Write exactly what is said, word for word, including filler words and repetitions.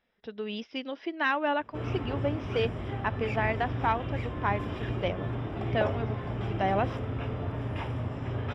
tudo isso e no final ela conseguiu vencer, apesar da falta do pai do filho dela. Então eu vou convidar ela sim.